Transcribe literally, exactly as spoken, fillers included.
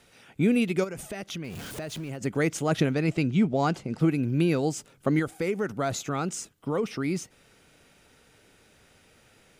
You need to go to Fetch Me. Fetch Me has a great selection of anything you want, including meals from your favorite restaurants, groceries,